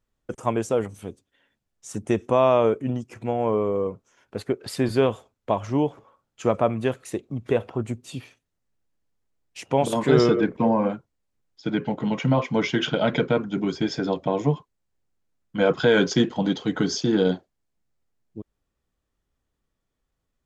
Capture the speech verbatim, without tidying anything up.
être un message en fait. C'était pas euh, uniquement euh, parce que seize heures par jour, tu vas pas me dire que c'est hyper productif. Je Bah, pense en vrai, ça que dépend, euh, ça dépend comment tu marches. Moi, je sais que je serais incapable de bosser seize heures par jour. Mais après, euh, tu sais, il prend des trucs aussi. euh,